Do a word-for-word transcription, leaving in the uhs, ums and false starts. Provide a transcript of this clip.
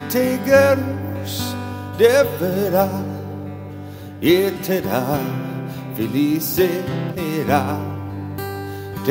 Tigers deverá e terá felicidade.